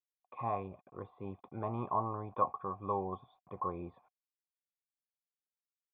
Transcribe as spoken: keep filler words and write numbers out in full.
Kay received many honorary Doctor of Laws degrees.